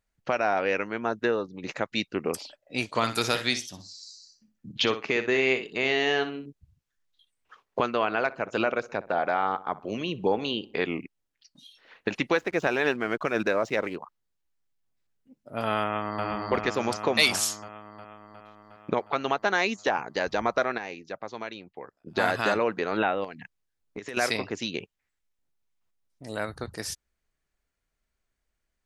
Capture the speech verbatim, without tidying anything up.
para verme más de dos mil capítulos. ¿Y cuántos has visto? Yo quedé en cuando van a la cárcel a rescatar a, a Bumi, Bomi, el, el tipo este que sale en el meme con el dedo hacia arriba, porque somos Ah, como... Ace. No, cuando matan a Ace, ya, ya, ya mataron a Ace, ya pasó Marineford, ya, ya lo Ajá, volvieron la dona. Es el arco sí, que sigue. el arco que